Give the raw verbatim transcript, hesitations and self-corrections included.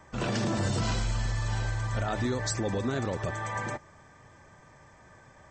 Radio Slobodna Evropa.